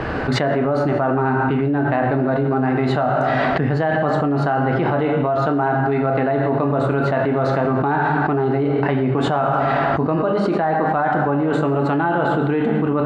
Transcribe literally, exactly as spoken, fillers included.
शिक्षा दिवस नेपालमा विभिन्न कार्यक्रम गरी मनाइँदैछ। दुई हजार पचपन्न सालदेखि हरेक वर्ष माघ दुई गतेलाई भूकम्प सुरक्षा दिवसका रूपमा मनाइँदै आइएको छ। भूकम्पले सिकाएको पाठ बलियो संरचना र सुदृढ पूर्व